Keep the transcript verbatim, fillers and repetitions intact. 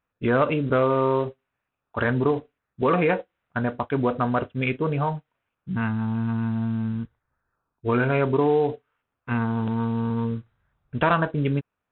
Yoi bro, keren bro. Boleh ya, Anda pakai buat nama resmi itu nih Hong. Hmm, boleh lah ya bro. Hmm, ntar Anda pinjemin